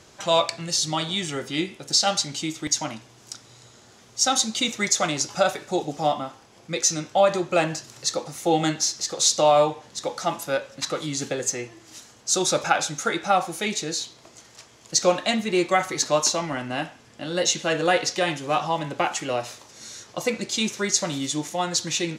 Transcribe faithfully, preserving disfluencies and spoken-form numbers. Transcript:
Clark, and this is my user review of the Samsung Q three twenty. Samsung Q three twenty is a perfect portable partner, mixing an ideal blend. It's got performance, it's got style, it's got comfort, it's got usability. It's also packed with some pretty powerful features. It's got an NVIDIA graphics card somewhere in there, and it lets you play the latest games without harming the battery life. I think the Q three twenty user will find this machine